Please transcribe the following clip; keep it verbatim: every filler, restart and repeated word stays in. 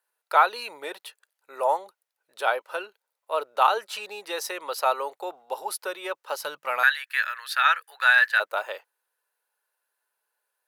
काली मिर्च, लौंग, जायफल और दालचीनी जैसे मसालों को बहुस्तरीय फसल प्रणाली के अनुसार उगाया जाता है।